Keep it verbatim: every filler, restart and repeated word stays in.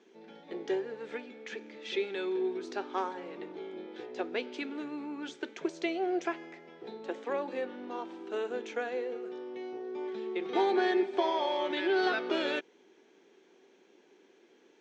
And every trick she knows to hide, to make him lose the twisting track, to throw him off her trail. In woman form, in leopard